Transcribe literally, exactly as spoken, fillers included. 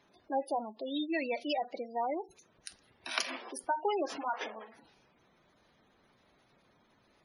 натянута. Ее я и отрезаю. И спокойно сматываю.